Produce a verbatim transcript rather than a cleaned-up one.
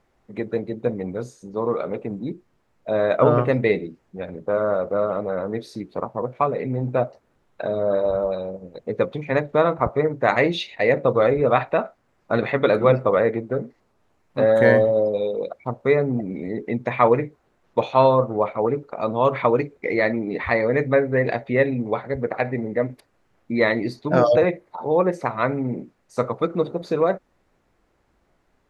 جدا جدا من الناس زاروا الاماكن دي. آه، اول اه. مكان بالي، يعني ده ده انا نفسي بصراحه اروحها، لان انت آه انت بتروح هناك فعلا حرفيا انت عايش حياه طبيعيه بحته. انا بحب الاجواء الطبيعيه جدا. اوكي. آه حرفيا انت حواليك بحار، وحواليك انهار، حواليك يعني حيوانات بقى زي الافيال وحاجات بتعدي من جنب. يعني اسلوب اه. مختلف خالص عن ثقافتنا في نفس الوقت.